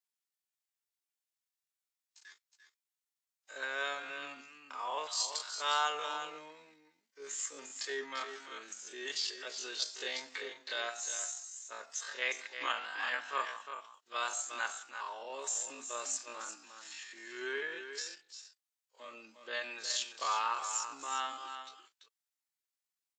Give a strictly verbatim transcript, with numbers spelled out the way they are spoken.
Ähm, Ausstrahlung ist ein Thema für sich. Also ich denke, dass da trägt man einfach was nach außen, was man fühlt. Und wenn es Spaß macht